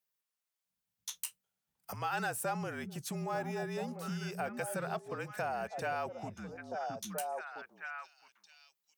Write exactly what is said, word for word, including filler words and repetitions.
Amma ana samun rikicin wariyar yanki a ƙasar Afirka ta Kudu.